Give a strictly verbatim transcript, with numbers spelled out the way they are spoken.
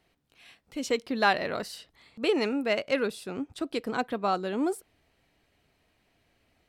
Teşekkürler Eroş. Benim ve Eroş'un çok yakın akrabalarımız